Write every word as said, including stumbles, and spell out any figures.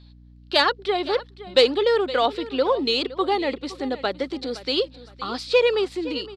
Cab driver Bengaluru ట్రాఫిక్లో నేర్పుగా నడిపిస్తున్న పద్ధతి చూస్తే ఆశ్చర్యమేసింది.